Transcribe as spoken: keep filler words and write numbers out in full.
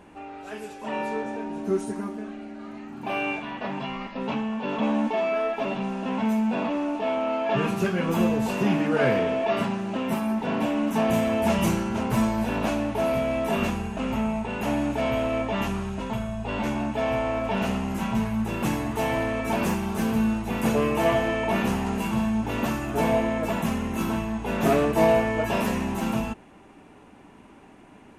I just pause. Acoustic okay? Here's Timmy with a little Stevie Ray.